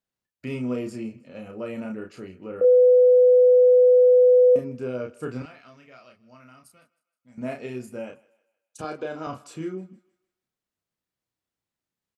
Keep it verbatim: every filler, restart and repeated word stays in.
being lazy and laying under a tree, literally. And uh, for tonight, I only got like one announcement, and that is that Todd Benhoff two